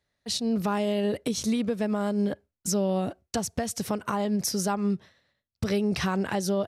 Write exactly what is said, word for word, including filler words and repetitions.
Weil ich liebe, wenn man so das Beste von allem zusammenbringen kann. Also